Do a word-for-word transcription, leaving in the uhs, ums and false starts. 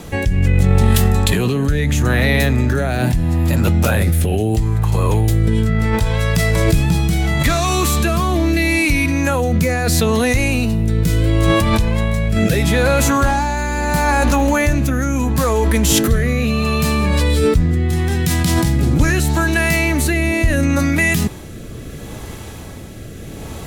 till the rigs ran dry and the bank foreclosed. Ghosts don't need no gasoline, they just ride the wind through broken screens, whisper names in the mid